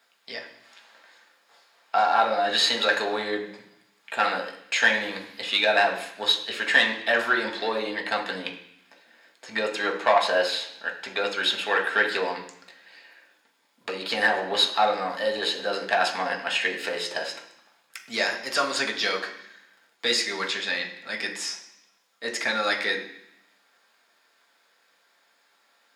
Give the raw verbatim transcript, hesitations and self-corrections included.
Yeah. I, I don't know. It just seems like a weird kind of training. If you gotta have, well, if you're training every employee in your company to go through a process or to go through some sort of curriculum, but you can't have a whistle. I don't know. It just it doesn't pass my my straight face test. Yeah, it's almost like a joke. Basically, what you're saying, like it's it's kind of like a